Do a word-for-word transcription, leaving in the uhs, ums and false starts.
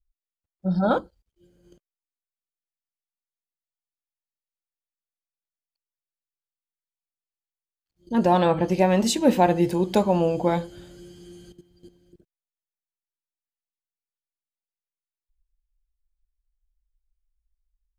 Ah, Madonna, ma praticamente ci puoi fare di tutto comunque.